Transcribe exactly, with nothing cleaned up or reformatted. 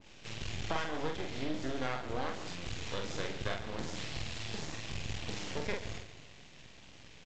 Final widget you do not want. Let's say that one. Okay.